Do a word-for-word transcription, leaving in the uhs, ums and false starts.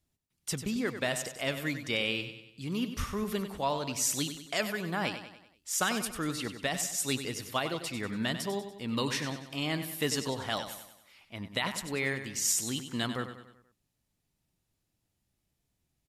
To be your best every day, you need proven quality sleep every night. Science proves your best sleep is vital to your mental, emotional, and physical health. And that's where the Sleep Number